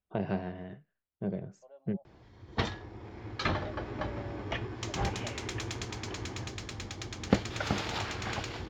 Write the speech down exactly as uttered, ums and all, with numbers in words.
はいはいはいはい。わかります。うん。それも、で、えっと、とはいえ、